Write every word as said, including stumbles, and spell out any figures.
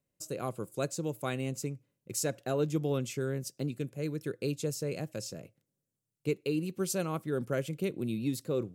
they offer flexible financing, accept eligible insurance, and you can pay with your H S A F S A. Get eighty percent off your impression kit when you use code